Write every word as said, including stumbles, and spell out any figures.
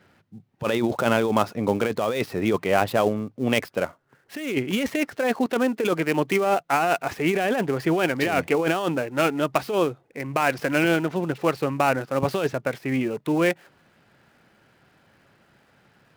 por ahí buscan algo más en concreto a veces, digo, que haya un, un extra. Sí, y ese extra es justamente lo que te motiva a, a seguir adelante. Porque decís, bueno, mirá, sí. qué buena onda, no, no pasó en vano, o sea, no, no, no fue un esfuerzo en vano, esto no pasó desapercibido. Tuve